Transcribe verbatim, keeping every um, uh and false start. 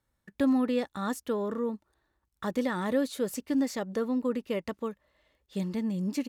ഇരുട്ടുമൂടിയ ആ store room, അതിൽ ആരോ ശ്വസിക്കുന്ന ശബ്ദവും കൂടി കേട്ടപ്പോൾ എൻറെ നെഞ്ചിടിച്ചു.